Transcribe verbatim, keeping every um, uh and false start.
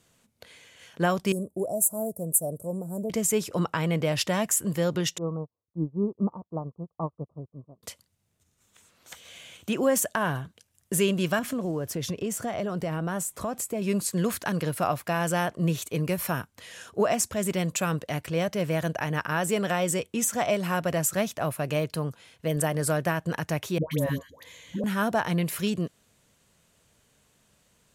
Laut dem U S-Hurricane-Zentrum handelt es sich um einen der stärksten Wirbelstürme, die je im Atlantik aufgetreten sind. Die U S A sehen die Waffenruhe zwischen Israel und der Hamas trotz der jüngsten Luftangriffe auf Gaza nicht in Gefahr. U S-Präsident Trump erklärte während einer Asienreise, Israel habe das Recht auf Vergeltung, wenn seine Soldaten attackiert werden. Man habe einen Frieden